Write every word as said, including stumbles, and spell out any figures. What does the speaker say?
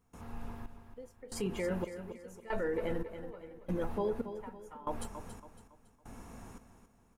This procedure was discovered in, in, in the Holton solved.